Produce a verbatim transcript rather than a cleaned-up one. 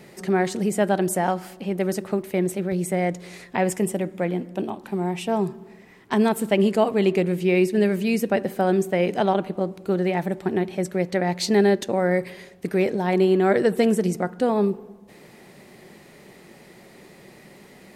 Commercial, he said that himself. He, there was a quote famously where he said, "I was considered brilliant but not commercial." And that's the thing, he got really good reviews. When the reviews about the films, they a lot of people go to the effort of pointing out his great direction in it, or the great lighting, or the things that he's worked on.